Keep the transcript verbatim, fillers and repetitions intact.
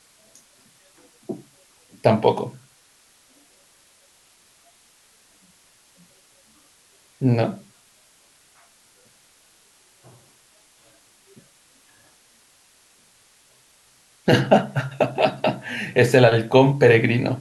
Tampoco. No. Es el halcón peregrino.